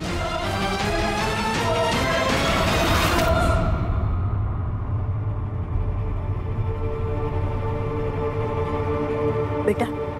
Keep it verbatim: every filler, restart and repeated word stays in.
बेटा